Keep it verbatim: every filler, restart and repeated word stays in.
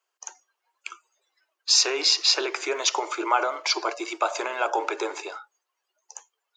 Seis selecciones confirmaron su participación en la competencia.